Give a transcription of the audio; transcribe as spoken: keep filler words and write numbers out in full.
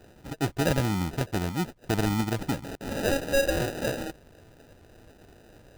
Esperar en el mensaje de bus sobre inmigración.